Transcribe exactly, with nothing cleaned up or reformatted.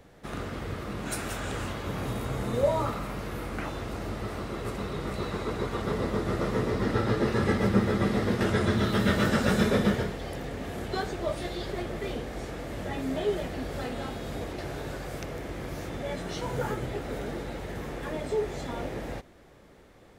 There's chocolate and pickles, and there's also